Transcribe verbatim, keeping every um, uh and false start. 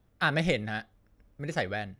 อ่านไม่เห็นฮะไม่ได้ใส่แว่น